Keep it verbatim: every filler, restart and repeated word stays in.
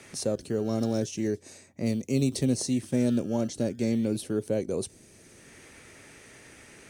South Carolina last year, and any Tennessee fan that watched that game knows for a fact that was